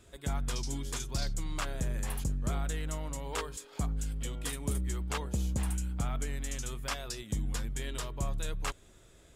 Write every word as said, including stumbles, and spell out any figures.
I got the boosters black to match. Riding on a horse, ha, you can whip your Porsche. I been in the valley, you ain't been up off that porch.